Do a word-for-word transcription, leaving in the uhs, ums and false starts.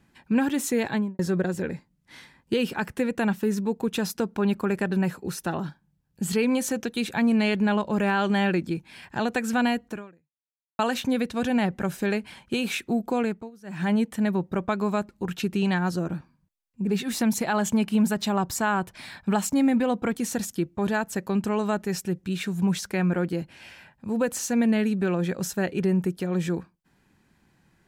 Mnohdy si je ani nezobrazili. Jejich aktivita na Facebooku často po několika dnech ustala. Zřejmě se totiž ani nejednalo o reálné lidi, ale takzvané troly. Falešně vytvořené profily, jejichž úkol je pouze hanit nebo propagovat určitý názor. Když už jsem si ale s někým začala psát, vlastně mi bylo proti srsti pořád se kontrolovat, jestli píšu v mužském rodě. Vůbec se mi nelíbilo, že o své identitě lžu.